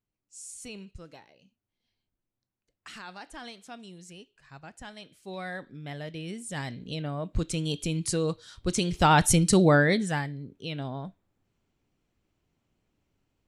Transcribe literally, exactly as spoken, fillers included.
simple guy. Have a talent for music, have a talent for melodies and, you know, putting it into, putting thoughts into words and, you know,